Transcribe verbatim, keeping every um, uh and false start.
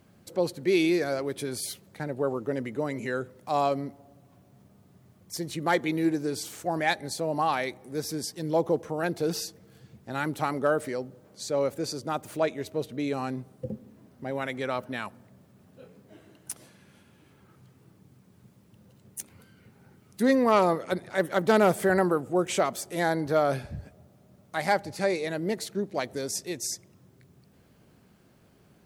Supposed to be, uh, which is kind of where we're going to be going here. Um, since you might be new to this format, and so am I, this is in loco parentis, and I'm Tom Garfield. So if this is not the flight you're supposed to be on, you might want to get off now. Doing, uh, I've, I've done a fair number of workshops, and uh, I have to tell you, in a mixed group like this, it's